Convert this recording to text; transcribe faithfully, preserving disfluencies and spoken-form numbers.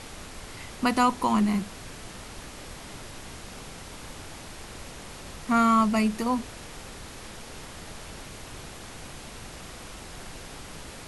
बताओ कौन है। हाँ भाई तो।